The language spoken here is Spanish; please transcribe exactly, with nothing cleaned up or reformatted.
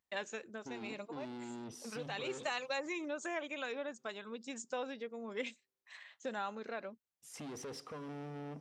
Ya sé, no sé, me Y dijeron como y sí, brutalista, pues, algo así, no sé, alguien lo dijo en español muy chistoso y yo como que sonaba muy raro. sí, esa es con